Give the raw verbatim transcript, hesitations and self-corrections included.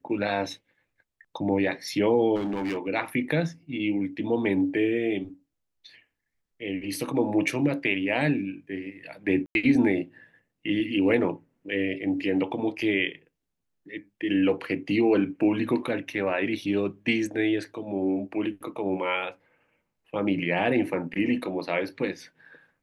películas como de acción o biográficas y últimamente he visto como mucho material de, de Disney y, y bueno, eh, entiendo como que eh, el objetivo, el público al que va dirigido Disney es como un público como más familiar e infantil y como sabes, pues